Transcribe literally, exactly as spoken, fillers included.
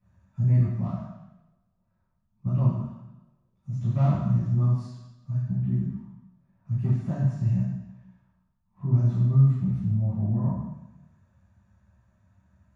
Amenoplar. Madonna, as devoutly as most I can do, I give thanks to him who has removed me from the mortal world.